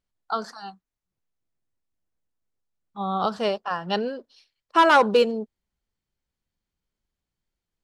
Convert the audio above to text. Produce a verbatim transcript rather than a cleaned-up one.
โอเคอ๋อโอเคค่ะงั้นถ้าเราบิน